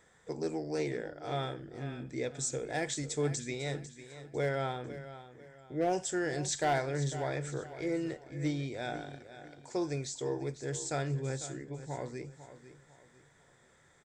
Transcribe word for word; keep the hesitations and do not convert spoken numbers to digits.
a little later um, in the episode, actually towards the end, where um, Walter and Skylar, his wife, are in the uh, clothing store with their son who has cerebral palsy.